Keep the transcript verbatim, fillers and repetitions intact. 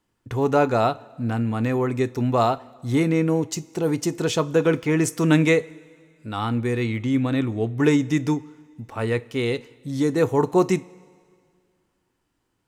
ಹೋದಾಗ ನನ್ ಮನೆ ಒಳ್ಗೆ ತುಂಬಾ ಏನೇನೋ ಚಿತ್ರ ವಿಚಿತ್ರ ಶಬ್ದಗಳ್ ಕೇಳಿಸ್ತು ನಂಗೆ. ನಾನ್ ಬೇರೆ ಇಡೀ ಮನೆಲ್ ಒಬ್ಳೇ ಇದ್ದಿದ್ದು, ಭಯಕ್ಕೆ ಎದೆ ಹೊಡ್ಕೋತಿತ್.